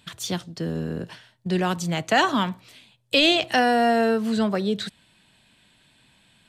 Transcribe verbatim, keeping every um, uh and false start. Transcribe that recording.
partir de, de l'ordinateur et euh, vous envoyez tout